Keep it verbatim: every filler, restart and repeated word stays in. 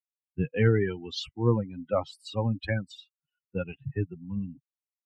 The area was swirling in dust so intense that it hid the moon.